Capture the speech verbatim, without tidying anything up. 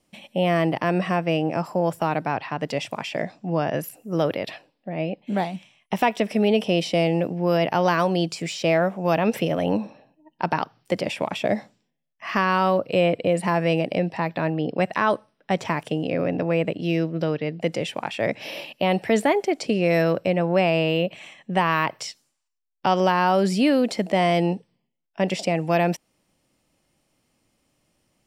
And I'm having a whole thought about how the dishwasher was loaded, right? Right. Effective communication would allow me to share what I'm feeling about the dishwasher, how it is having an impact on me without attacking you in the way that you loaded the dishwasher, and present it to you in a way that allows you to then understand what I'm